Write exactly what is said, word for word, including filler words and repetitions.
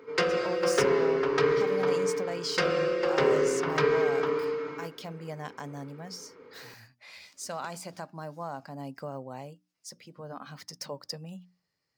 also having an installation as my work, I can be an anonymous. So I set up my work and I go away so people don't have to talk to me.